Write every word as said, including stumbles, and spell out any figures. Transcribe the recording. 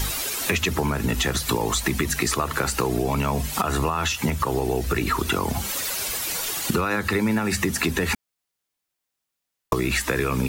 Ešte pomerne čerstvou, s typicky sladkastou vôňou a zvláštne kovovou príchuťou. Dvaja kriminalistickí technikových sterilných